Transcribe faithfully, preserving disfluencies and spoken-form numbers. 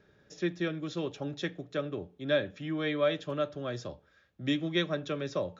스트리트 연구소 정책국장도 이날 브이오에이와의 전화통화에서 미국의 관점에서